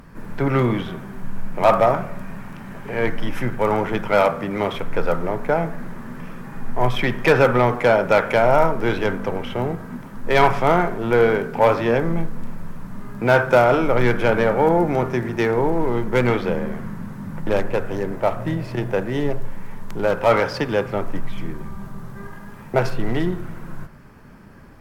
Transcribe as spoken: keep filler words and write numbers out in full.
Toulouse, Rabat, euh, qui fut prolongé très rapidement sur Casablanca. Ensuite, Casablanca, Dakar, deuxième tronçon. Et enfin, le troisième, Natal, Rio de Janeiro, Montevideo, Buenos Aires. La quatrième partie, c'est-à-dire la traversée de l'Atlantique Sud. Massimi